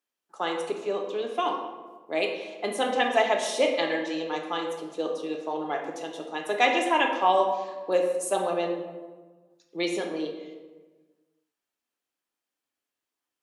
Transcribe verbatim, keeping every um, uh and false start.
Clients could feel it through the phone, right? And sometimes I have shit energy and my clients can feel it through the phone, or my potential clients. Like I just had a call with some women recently